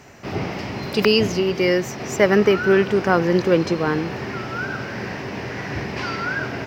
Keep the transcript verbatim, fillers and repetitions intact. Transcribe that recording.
Today's date is seventh April two thousand twenty-one.